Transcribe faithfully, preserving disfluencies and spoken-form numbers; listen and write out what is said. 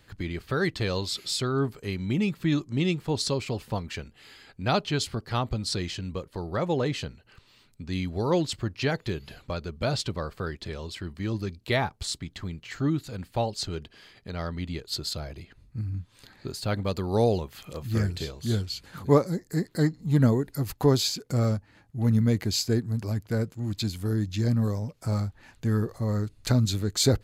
Wikipedia, fairy tales serve a meaningful, meaningful social function, not just for compensation, but for revelation. The worlds projected by the best of our fairy tales reveal the gaps between truth and falsehood in our immediate society. Mm-hmm. So it's talking about the role of, of fairy yes, tales. Yes. Well, I, I, you know, of course, uh, when you make a statement like that, which is very general, uh, there are tons of exceptions.